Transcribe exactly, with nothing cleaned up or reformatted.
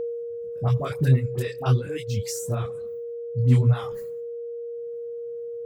appartenente al regista di una